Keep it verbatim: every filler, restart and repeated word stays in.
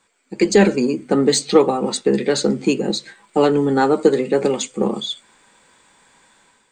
Aquest jardí també es troba a les Pedreres Antigues a l'anomenada Pedrera de les Proes.